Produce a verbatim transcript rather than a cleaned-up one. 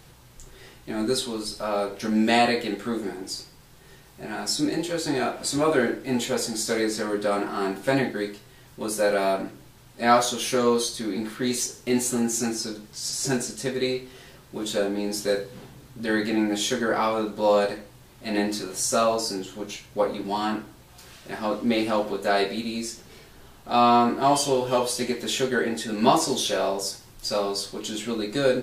You know, this was uh, dramatic improvements. And uh, some interesting, uh, some other interesting studies that were done on fenugreek was that um, it also shows to increase insulin sensi sensitivity, which uh, means that they're getting the sugar out of the blood and into the cells, and which what you want. It help, may help with diabetes. Um, it also helps to get the sugar into muscle cells, cells, which is really good